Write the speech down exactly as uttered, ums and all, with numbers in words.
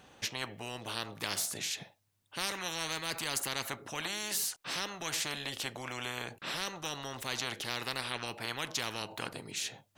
بمب هم دستشه. هر مقاومتی از طرف پلیس هم با شلیک گلوله هم با منفجر کردن هواپیما جواب داده میشه.